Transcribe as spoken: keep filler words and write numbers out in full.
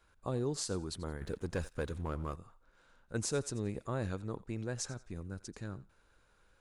I also was married at the deathbed of my mother, and certainly I have not been less happy on that account.